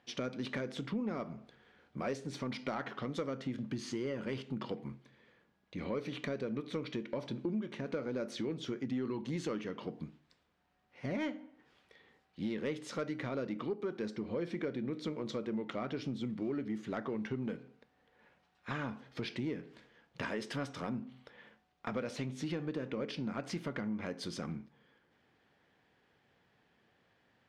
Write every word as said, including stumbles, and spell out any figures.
Rechtsstaatlichkeit zu tun haben, meistens von stark konservativen bis sehr rechten Gruppen. Die Häufigkeit der Nutzung steht oft in umgekehrter Relation zur Ideologie solcher Gruppen. Hä? Je rechtsradikaler die Gruppe, desto häufiger die Nutzung unserer demokratischen Symbole wie Flagge und Hymne. Ah, verstehe. Da ist was dran. Aber das hängt sicher mit der deutschen Nazi-Vergangenheit zusammen.